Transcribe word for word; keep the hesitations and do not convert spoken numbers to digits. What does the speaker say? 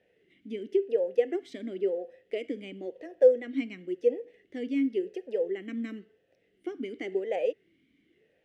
Giữ chức vụ Giám đốc Sở Nội vụ kể từ ngày một tháng tư năm hai nghìn không trăm mười chín, thời gian giữ chức vụ là năm năm. Phát biểu tại buổi lễ,